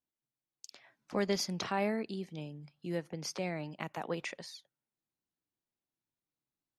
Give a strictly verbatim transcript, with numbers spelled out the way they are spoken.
For this entire evening you have been staring at that waitress.